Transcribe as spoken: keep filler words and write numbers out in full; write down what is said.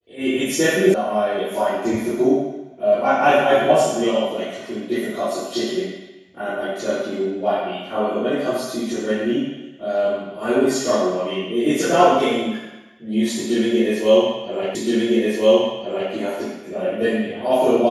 It's definitely that I find difficult. Uh, I, I've mastered the art of like cooking different cuts of chicken and like turkey or white meat. However, when it comes to serenity, um, I always struggle. I mean, it's about getting used to doing it as well. I like to doing it as well. I like you have to. Like, then after a while.